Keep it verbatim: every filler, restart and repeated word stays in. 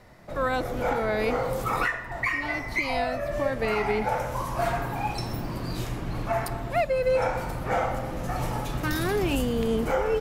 Respiratory. No chance. Poor baby. Hi, baby. Hi.